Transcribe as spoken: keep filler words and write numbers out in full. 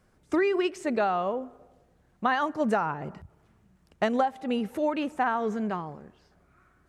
Three weeks ago, my uncle died and left me forty thousand dollars.